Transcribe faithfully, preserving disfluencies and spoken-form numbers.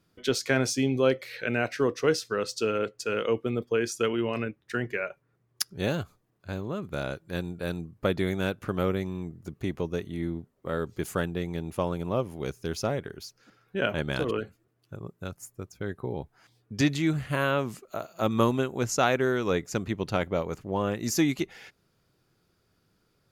It just kind of seemed like a natural choice for us to to open the place that we want to drink at. Yeah, I love that. And and by doing that, promoting the people that you are befriending and falling in love with their ciders. Yeah, I imagine. Totally. That's that's very cool. Did you have a, a moment with cider, like some people talk about with wine? So you